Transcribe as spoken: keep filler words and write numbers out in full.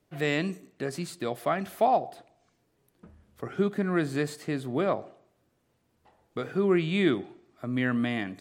then does he still find fault? For who can resist his will? But who are you, a mere man,